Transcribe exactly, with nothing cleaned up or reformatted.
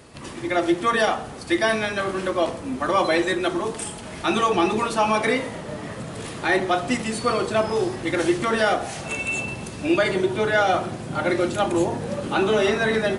ఇక్కడ Victoria stick on అనేటువంటి ఒక పడవ బయలుదేరినప్పుడు అందులో మందుగుండు సామాగ్రి ఆయన పత్తి తీసుకొని వచ్చినప్పుడు ఇక్కడ విక్టోరియా ముంబైకి విక్టోరియా అక్కడికి వచ్చినప్పుడు అందులో ఏం జరిగిందంటే